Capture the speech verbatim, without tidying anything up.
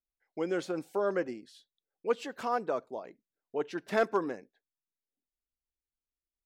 when there's infirmities? What's your conduct like? What's your temperament?